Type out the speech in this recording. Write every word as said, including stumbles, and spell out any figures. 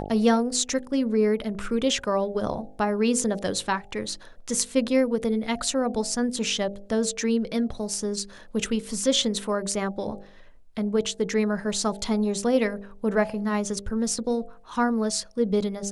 a young, strictly reared and prudish girl will, by reason of those factors, disfigure with an inexorable censorship those dream impulses which we physicians, for example, and which the dreamer herself ten years later would recognize as permissible, harmless libidinous